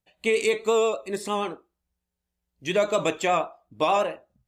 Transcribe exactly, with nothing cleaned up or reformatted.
کہ ایک انسان جدا کا بچہ باہر ہے